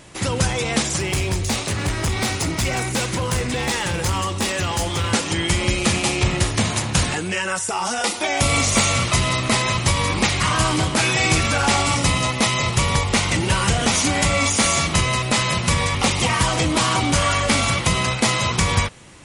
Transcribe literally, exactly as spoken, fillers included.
The way it seemed, disappointment haunted all my dreams. And then I saw her face. I'm a believer, and not a trace of doubt in my mind.